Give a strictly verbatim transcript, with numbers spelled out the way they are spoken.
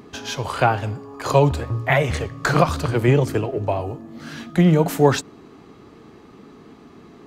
zo graag een grote, eigen, krachtige wereld willen opbouwen, kun je je ook voorstellen